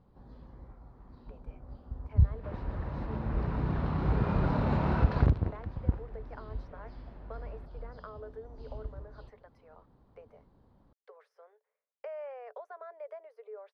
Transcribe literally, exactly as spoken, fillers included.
dedi. Temel başını kaşıyıp, belki de buradaki ağaçlar bana eskiden ağladığım bir ormanı hatırlatıyor, dedi. Dursun, ee, o zaman neden üzülüyorsun?